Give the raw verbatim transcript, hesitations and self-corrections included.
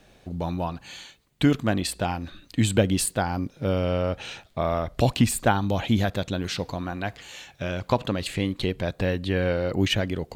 Van Türkmenisztán, Üzbegisztán, Pakisztánba hihetetlenül sokan mennek. Kaptam egy fényképet egy újságíró